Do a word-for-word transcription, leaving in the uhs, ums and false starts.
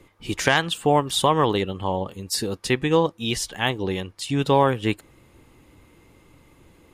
He transformed Somerleyton Hall into a typical East Anglian Tudor reconstruction.